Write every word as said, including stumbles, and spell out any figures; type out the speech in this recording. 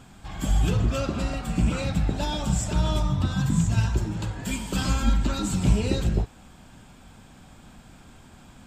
Look up in heaven, lost on my side. We find us in heaven.